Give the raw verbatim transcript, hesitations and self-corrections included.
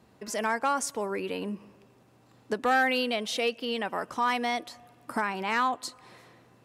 In our gospel reading, the burning and shaking of our climate, crying out,